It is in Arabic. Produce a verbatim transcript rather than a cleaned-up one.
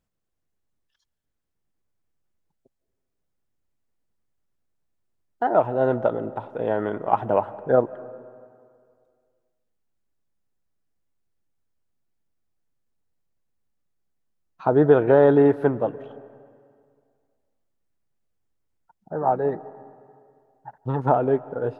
أيوة، خلينا نبدأ من تحت، يعني من واحدة واحدة، يلا. حبيبي الغالي فين بلر؟ عيب عليك. عيب عليك يا باشا.